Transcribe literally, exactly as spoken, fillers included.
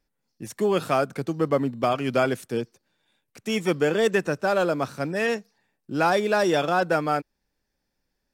אזכור אחד, כתוב במדבר, י' א' ת', כתיב וברדת הטל על המחנה, לילה ירד המן.